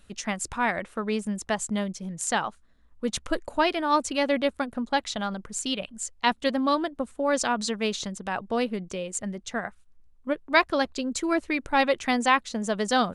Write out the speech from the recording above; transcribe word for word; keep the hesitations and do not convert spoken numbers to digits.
transpired for reasons best known to himself, which put quite an altogether different complexion on the proceedings. After the moment before his observations about boyhood days and the turf, re recollecting two or three private transactions of his own,